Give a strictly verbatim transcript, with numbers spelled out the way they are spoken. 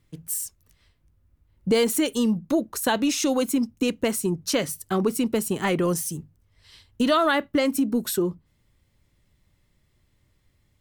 Dem say im book sabi show wetin dey person chest and wetin person eye don see. E don write plenty books o.